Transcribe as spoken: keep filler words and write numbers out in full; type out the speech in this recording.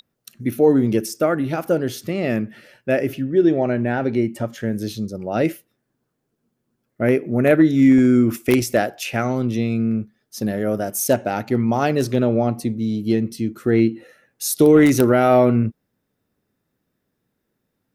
before we even get started, you have to understand that if you really want to navigate tough transitions in life, right, whenever you face that challenging scenario, that setback, your mind is going to want to begin to create stories around